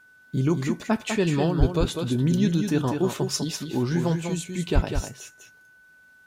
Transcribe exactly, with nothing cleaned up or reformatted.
Il occupe actuellement le poste de milieu de terrain offensif au Juventus Bucarest.